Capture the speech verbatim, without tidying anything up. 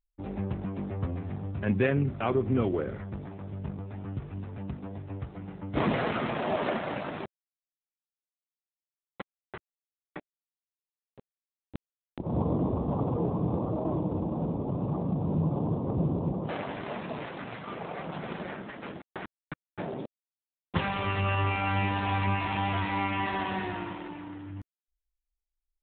And then, out of nowhere,